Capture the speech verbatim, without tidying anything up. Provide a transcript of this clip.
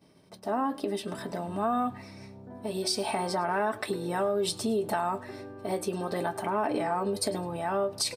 كيفاش مخدومة، هي شي حاجة راقية وجديدة، هذه موديلات رائعة متنوعة